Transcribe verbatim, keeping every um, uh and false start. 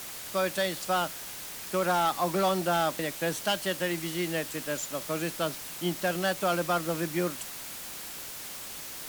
społeczeństwa, która ogląda niektóre stacje telewizyjne, czy też no, korzysta z internetu, ale bardzo wybiórczo.